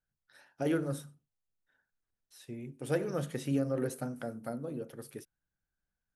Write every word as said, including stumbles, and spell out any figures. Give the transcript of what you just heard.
Hay unos, sí, pues hay unos que sí ya no lo están cantando y otros que sí.